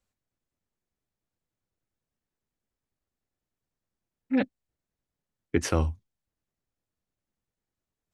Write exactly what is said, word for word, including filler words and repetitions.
그쵸.